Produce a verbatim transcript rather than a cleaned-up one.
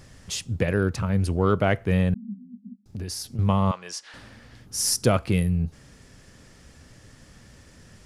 better times were back then. This mom is stuck in